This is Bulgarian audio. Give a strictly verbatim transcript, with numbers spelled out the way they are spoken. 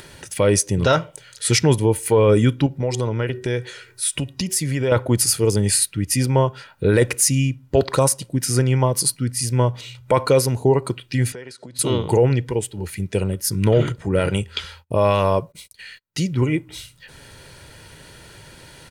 Това е истина. Да. Всъщност в YouTube може да намерите стотици видеа, които са свързани с стоицизма, лекции, подкасти, които се занимават с стоицизма. Пак казвам, хора като Тим Ферис, които са mm. огромни просто в интернет, са много популярни. А, ти дори...